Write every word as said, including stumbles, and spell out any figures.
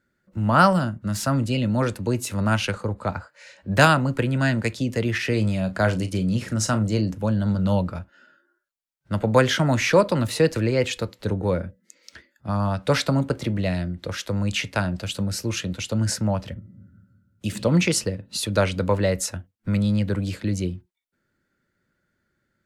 Мало на самом деле может быть в наших руках. Да, мы принимаем какие-то решения каждый день, их на самом деле довольно много. Но по большому счету на все это влияет что-то другое. То, что мы потребляем, то, что мы читаем, то, что мы слушаем, то, что мы смотрим. И в том числе сюда же добавляется мнение других людей.